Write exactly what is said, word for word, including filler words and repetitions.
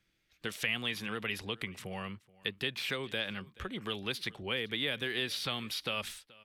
their families and everybody's looking for them. It did show that in a pretty realistic way, but yeah, there is some stuff